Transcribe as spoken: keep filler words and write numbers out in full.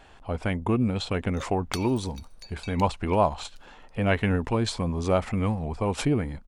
I thank goodness I can afford to lose them, if they must be lost, and I can replace them this afternoon without feeling it.